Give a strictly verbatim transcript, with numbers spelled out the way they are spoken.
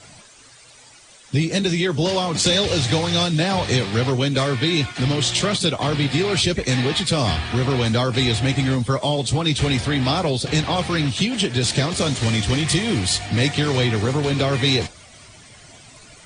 The end-of-the-year blowout sale is going on now at Riverwind R V, the most trusted R V dealership in Wichita. Riverwind R V is making room for all twenty twenty-three models and offering huge discounts on twenty twenty-twos. Make your way to Riverwind R V at